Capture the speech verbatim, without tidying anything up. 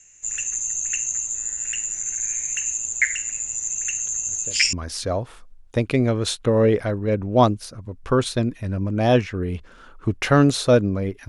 I said to myself, thinking of a story I read once of a person in a menagerie who turned suddenly